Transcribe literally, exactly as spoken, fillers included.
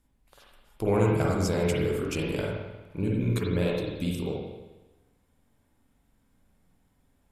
Born in Alexandria, Virginia, Newton commanded Beagle.